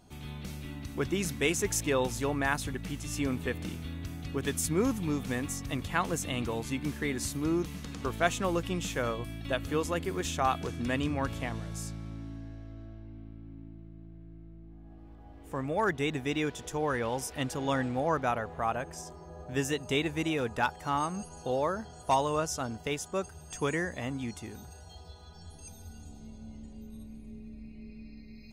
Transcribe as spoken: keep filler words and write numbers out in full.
With these basic skills, you'll master the P T C one fifty. With its smooth movements and countless angles, you can create a smooth, professional-looking show that feels like it was shot with many more cameras. For more data video tutorials and to learn more about our products, visit data video dot com or follow us on Facebook, Twitter, and YouTube.